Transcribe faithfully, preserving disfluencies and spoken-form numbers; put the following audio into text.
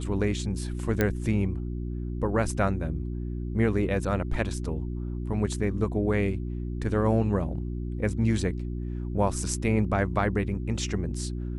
relations for their theme, but rest on them merely as on a pedestal from which they look away to their own realm, as music, while sustained by vibrating instruments,